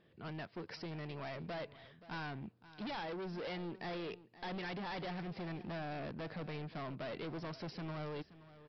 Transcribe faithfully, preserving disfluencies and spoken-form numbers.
on Netflix soon anyway. But um, yeah, it was, and I I mean I, I haven't seen the the Cobain film, but it was also similarly